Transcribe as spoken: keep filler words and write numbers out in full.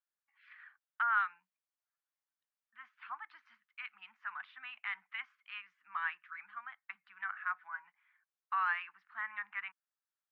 Um, this helmet just is, it means so much to me, and this is my dream helmet. I do not have one. I was planning on getting